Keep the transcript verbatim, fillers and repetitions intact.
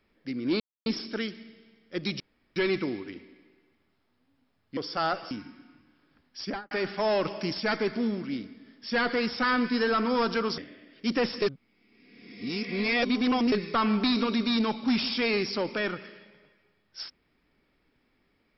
di ministri e di genitori. Io sa, sì, siate forti, siate puri, siate i santi della nuova Gerusalemme, i testimoni, il bambino divino qui sceso per